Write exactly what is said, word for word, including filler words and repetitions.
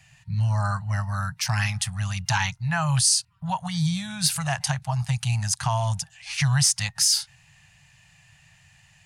more where we're trying to really diagnose. What we use for that type one thinking is called heuristics.